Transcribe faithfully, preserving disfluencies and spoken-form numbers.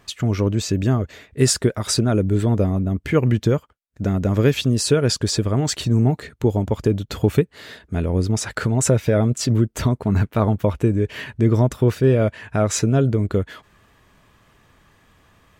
question aujourd'hui, c'est bien, est-ce que Arsenal a besoin d'un, d'un pur buteur, d'un, d'un vrai finisseur? Est-ce que c'est vraiment ce qui nous manque pour remporter de trophées? Malheureusement, ça commence à faire un petit bout de temps qu'on n'a pas remporté de, de grands trophées à, à Arsenal, donc... Euh,